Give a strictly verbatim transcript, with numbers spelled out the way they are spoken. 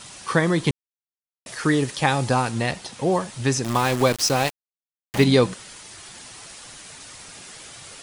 Kramer, you can creative cow dot net or visit my website, video